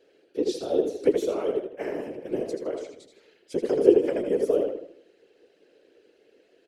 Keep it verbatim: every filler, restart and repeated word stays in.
pitch side, pitch side, and, and answer questions. So it comes in and kind of gives like